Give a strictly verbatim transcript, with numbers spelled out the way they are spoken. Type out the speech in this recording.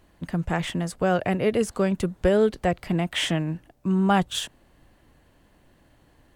compassion as well. And it is going to build that connection much